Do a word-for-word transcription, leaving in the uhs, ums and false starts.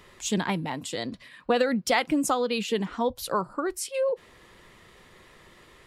I mentioned. Whether debt consolidation helps or hurts you,